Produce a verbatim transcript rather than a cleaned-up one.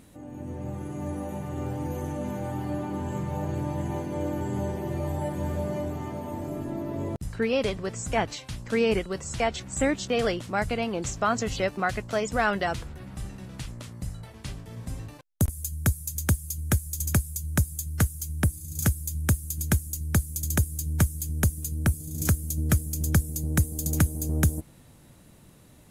Created with Sketch. Created with Sketch. Search daily, marketing and sponsorship marketplace roundup.